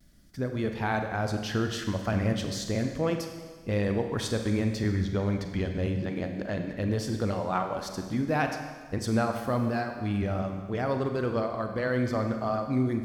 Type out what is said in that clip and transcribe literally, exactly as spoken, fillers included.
that we have had as a church from a financial standpoint. And what we're stepping into is going to be amazing, and, and, and this is going to allow us to do that. And so now from that, we um, we have a little bit of a, our bearings on uh, moving